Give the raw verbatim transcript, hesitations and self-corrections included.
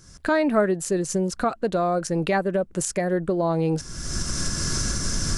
Kind-hearted citizens caught the dogs and gathered up the scattered belongings.